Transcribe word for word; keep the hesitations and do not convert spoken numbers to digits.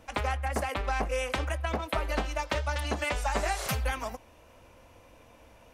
Gata salvaje, siempre estamos en falla, tira que fácil me sale. Entramos